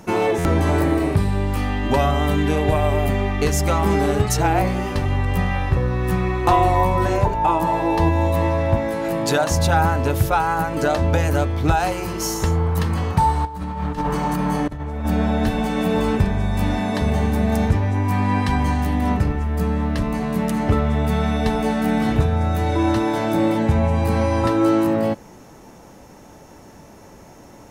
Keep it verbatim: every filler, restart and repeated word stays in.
Wonder what it's gonna take. All in all, just trying to find a better place.